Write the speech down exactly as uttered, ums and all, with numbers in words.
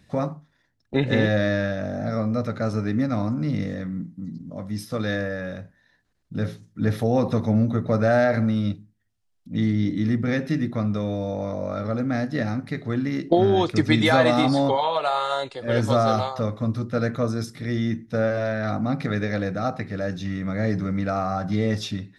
qua. Eh, Mhm. ero andato a casa dei miei nonni e mm, ho visto le, le- le foto, comunque i quaderni, i, i libretti di quando ero alle medie e anche quelli eh, Uh, che tipo i diari di utilizzavamo, scuola, anche quelle cose là. esatto, con tutte le cose scritte, ma anche vedere le date che leggi magari duemiladieci.